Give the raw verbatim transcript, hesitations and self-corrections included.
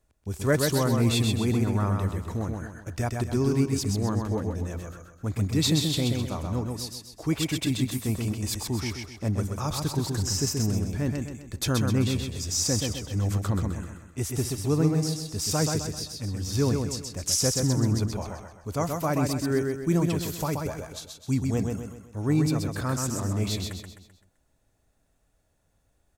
With threats to our nation waiting around every corner, adaptability is more important than ever. When conditions change without notice, quick strategic thinking is crucial, and with obstacles consistently impending, determination is essential in overcoming them. It's this willingness, decisiveness, and resilience that sets Marines apart. With our fighting spirit, we don't just fight battles, we win them. Marines are the constant our nation